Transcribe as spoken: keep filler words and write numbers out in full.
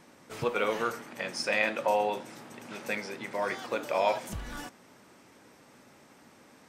Flip it over and sand all of the things that you've already clipped off.